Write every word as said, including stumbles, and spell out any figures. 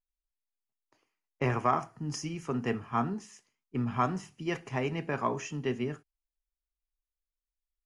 Erwarten Sie von dem Hanf im Hanfbier keine berauschende Wirkung.